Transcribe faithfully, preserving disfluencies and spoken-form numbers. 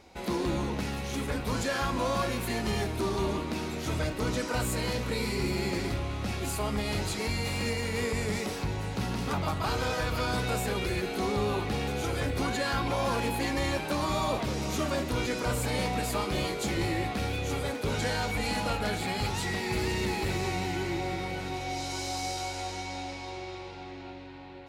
Juventude é amor infinito, juventude pra sempre e somente. A papada levanta seu grito, juventude é amor infinito, juventude pra sempre e somente. Juventude é a vida da gente.